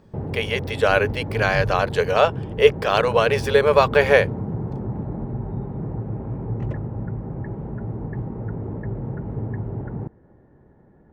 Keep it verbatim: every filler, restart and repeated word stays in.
کہ یہ تجارتی کرایہ دار جگہ ایک کاروباری ضلع میں واقع ہے۔